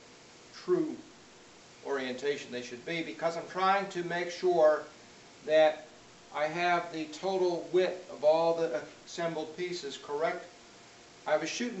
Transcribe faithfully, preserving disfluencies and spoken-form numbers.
true orientation they should be, because I'm trying to make sure that I have the total width of all the assembled pieces correct. I was shooting